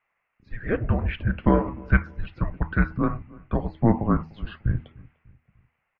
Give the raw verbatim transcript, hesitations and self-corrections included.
Sie werden doch nicht etwa, setzt nicht zum Protest an, doch es war bereits zu spät.